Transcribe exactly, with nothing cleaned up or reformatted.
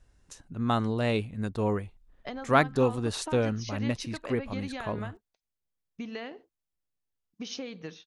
The man lay in the dory, dragged over the stern by Nettie's grip on his collar. Bile bir şeydir.